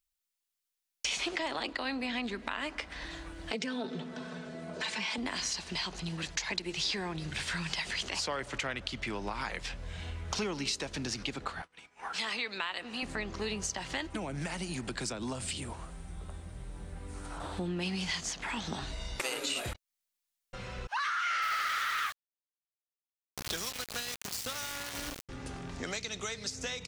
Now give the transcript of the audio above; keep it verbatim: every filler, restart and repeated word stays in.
Do you think I like going behind your back? I don't. But if I hadn't asked stuff and help, then you would have tried to be the hero and you would have ruined everything. Sorry for trying to keep you alive. Clearly, Stefan doesn't give a crap anymore. Now you're mad at me for including Stefan? No, I'm mad at you because I love you. Well, maybe that's the problem. Bitch. To whom it may concern, you're making a great mistake.